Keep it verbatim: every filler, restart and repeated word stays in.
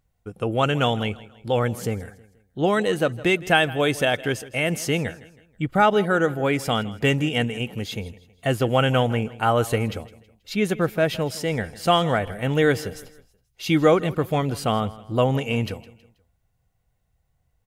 with the one and only Lauren Singer. Lauren is a big-time voice actress and singer. You probably heard her voice on Bendy and the Ink Machine as the one and only Alice Angel. She is a professional singer, songwriter, and lyricist. She wrote and performed the song Lonely Angel.